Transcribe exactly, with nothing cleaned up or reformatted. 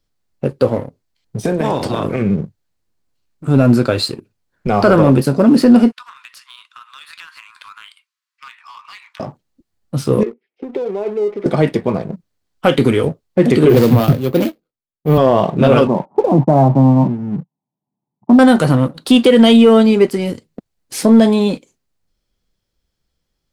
ヘッドホン。無線のヘッドホン。まあまあ、うん。普段使いしてる。なるほど。ただまあ別にこの無線のヘッドホンは別にあノイズキャンセリングとかない。あ、ない。あ、そう。本当周りの音とか入ってこないの？入ってくるよ。入ってくるけど、まあ、よくね。ああ、なるほど。普段さ、その、うん、こんななんかその、聞いてる内容に別に、そんなに、